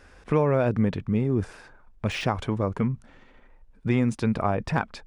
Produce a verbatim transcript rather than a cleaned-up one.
Flora admitted me with a shout of welcome the instant I tapped.